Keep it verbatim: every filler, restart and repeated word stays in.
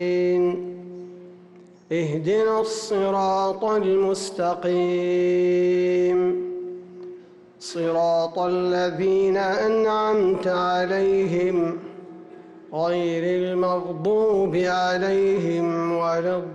اهدنا الصراط المستقيم صراط الذين أنعمت عليهم غير المغضوب عليهم ولا